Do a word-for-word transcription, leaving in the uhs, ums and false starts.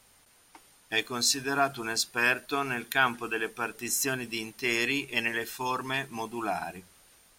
È considerato un esperto nel campo delle partizioni di interi e nelle forme modulari.